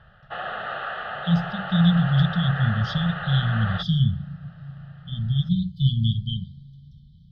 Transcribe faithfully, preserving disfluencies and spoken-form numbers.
Este tiene el propósito de conducir a la numeración, en vez de invertir.